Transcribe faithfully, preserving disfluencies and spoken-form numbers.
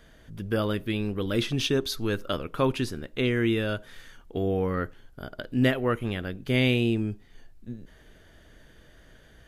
developing relationships with other coaches in the area, or uh, networking at a game.